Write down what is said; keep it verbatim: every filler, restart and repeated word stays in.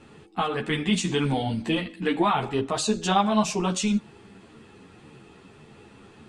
Alle pendici del monte le guardie passeggiavano sulla cinta